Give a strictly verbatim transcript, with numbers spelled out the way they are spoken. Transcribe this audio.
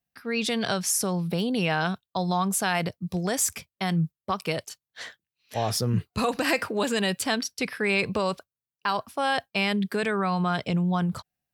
region of Sylvania alongside Blisk and Bucket. Awesome. Bobek was an attempt to create both alpha and good aroma in one